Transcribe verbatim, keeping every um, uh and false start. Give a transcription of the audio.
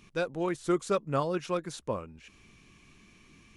That boy soaks up knowledge like a sponge.